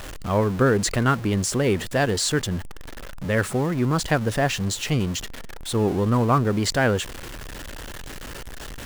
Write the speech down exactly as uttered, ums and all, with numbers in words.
Our birds cannot be enslaved, that is certain. Therefore, you must have the fashions changed, so it will no longer be stylish.